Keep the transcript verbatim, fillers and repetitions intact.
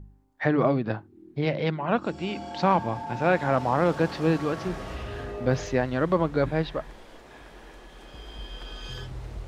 حلو قوي ده. هي هي المعركة دي صعبة، هسألك على معركة جت في بالي دلوقتي، بس يعني يا رب ما تجاوبهاش بقى.